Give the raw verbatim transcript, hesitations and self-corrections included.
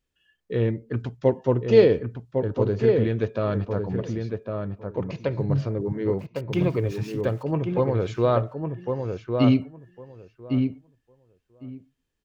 Eh, el, por, ¿Por qué el, por, el potencial cliente está en esta conversación? ¿Por qué están conversando conmigo? ¿Qué es lo que necesitan? ¿Cómo nos podemos ayudar? ¿Cómo nos podemos ayudar? Y, y, y